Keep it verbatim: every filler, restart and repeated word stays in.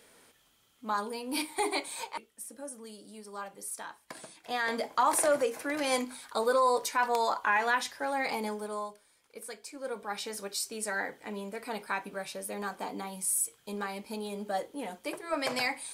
modeling. Supposedly use a lot of this stuff. And also they threw in a little travel eyelash curler and a little, it's like two little brushes, which these are, I mean, they're kind of crappy brushes. They're not that nice in my opinion, but you know, they threw them in there.